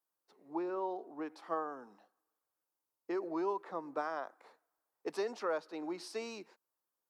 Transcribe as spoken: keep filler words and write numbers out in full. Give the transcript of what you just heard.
will return. It will come back. It's interesting. We see